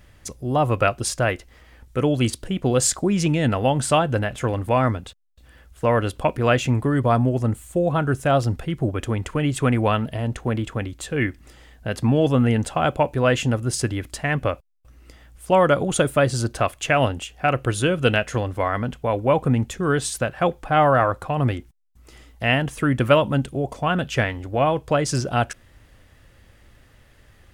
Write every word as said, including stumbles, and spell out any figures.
love about the state, but all these people are squeezing in alongside the natural environment. Florida's population grew by more than four hundred thousand people between twenty twenty-one and twenty twenty-two. That's more than the entire population of the city of Tampa. Florida also faces a tough challenge: how to preserve the natural environment while welcoming tourists that help power our economy. And through development or climate change, wild places are